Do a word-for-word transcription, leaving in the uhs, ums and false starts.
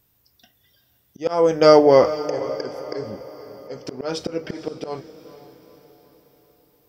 Yeah, we know uh, if, if if if the rest of the people don't